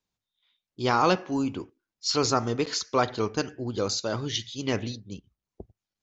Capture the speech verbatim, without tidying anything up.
Já ale půjdu, slzami bych splatil ten úděl svého žití nevlídný.